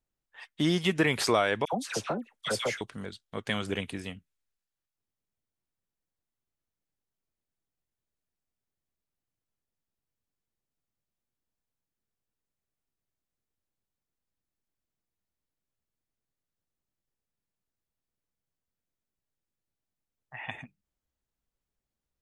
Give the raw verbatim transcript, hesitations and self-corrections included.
E de drinks lá, é bom? Bom, Você sabe? bastante, Ou é só bastante. chopp mesmo? Ou tem uns drinkzinhos?